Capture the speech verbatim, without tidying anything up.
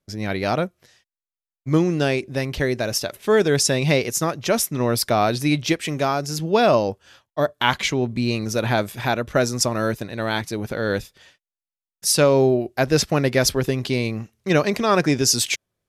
and yada yada. Moon Knight then carried that a step further, saying, hey, it's not just the Norse gods, the Egyptian gods as well are actual beings that have had a presence on Earth and interacted with Earth. So at this point, I guess we're thinking, you know, and canonically this is true.